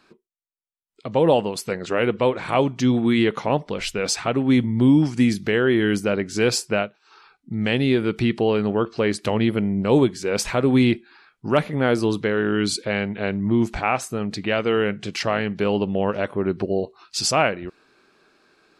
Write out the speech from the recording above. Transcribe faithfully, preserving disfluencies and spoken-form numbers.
about all those things, right? About how do we accomplish this? How do we move these barriers that exist that many of the people in the workplace don't even know exist? How do we recognize those barriers and, and move past them together and to try and build a more equitable society?